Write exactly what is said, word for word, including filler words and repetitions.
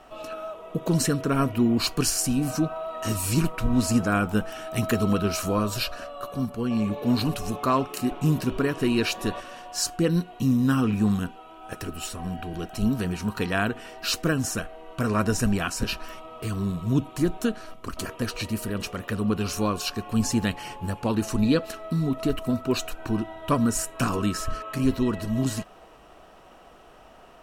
O concentrado expressivo, a virtuosidade em cada uma das vozes que compõem o conjunto vocal que interpreta este Spem Inalium. A tradução do latim vem mesmo a calhar esperança para lá das ameaças. É um motete, porque há textos diferentes para cada uma das vozes que coincidem na polifonia, um motete composto por Thomas Tallis, criador de música